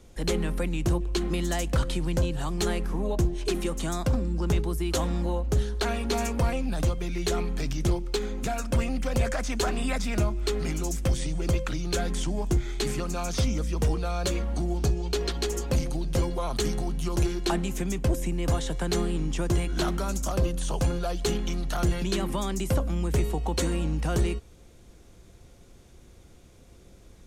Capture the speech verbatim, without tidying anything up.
So then a friend it up. Me like cocky when it long like rope. If you can't angle me pussy can go. Wine, wine, wine, now your belly and peg it up. Girl queen when you catch it on the edge, you know. Me love pussy when me clean like soap. If you're not shave, you put on it, go, go. Be good you want, be good you get. And if me pussy never shut a no intro tech. Log on on it, something like the internet. Me have on this something if you fuck up your intellect.